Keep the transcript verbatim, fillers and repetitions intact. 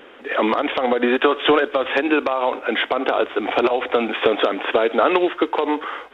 Am Anfang war die Situation etwas händelbarer und entspannter als im Verlauf. Dann ist dann zu einem zweiten Anruf gekommen,